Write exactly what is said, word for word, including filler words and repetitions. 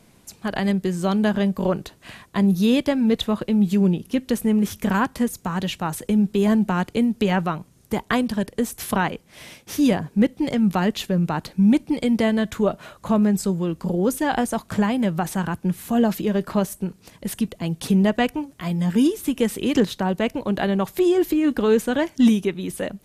Hat einen besonderen Grund. An jedem Mittwoch im Juni gibt es nämlich gratis Badespaß im Bärenbad in Bärwang. Der Eintritt ist frei. Hier, mitten im Waldschwimmbad, mitten in der Natur, kommen sowohl große als auch kleine Wasserratten voll auf ihre Kosten. Es gibt ein Kinderbecken, ein riesiges Edelstahlbecken und eine noch viel, viel größere Liegewiese.